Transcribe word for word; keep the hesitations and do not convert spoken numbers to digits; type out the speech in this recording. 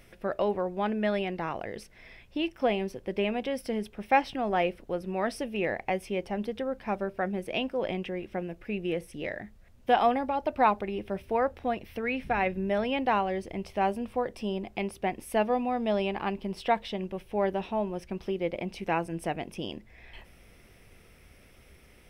for over one million dollars. He claims that the damages to his professional life was more severe as he attempted to recover from his ankle injury from the previous year. The owner bought the property for four point three five million dollars in two thousand fourteen and spent several more million on construction before the home was completed in two thousand seventeen.